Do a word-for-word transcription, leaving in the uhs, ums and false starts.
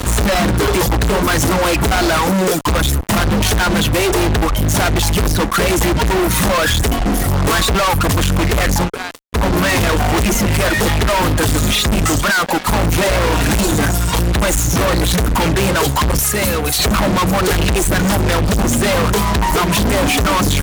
Certo, eu tô, mas não é igual a um. Gosto quando me chamas baby, porque sabes que eu sou crazy, tu foste mais louca por escolheres um gato como eu. Por isso quero que prontas de vestido branco com véu. Linda, com esses olhos que combinam com os seus, com uma Mona Lisa no meu museu. Vamos ter os nossos